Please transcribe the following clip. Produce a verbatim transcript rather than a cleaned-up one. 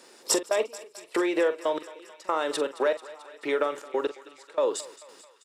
Since nineteen sixty-three, there have been only eight times when red appeared on Florida's east coast.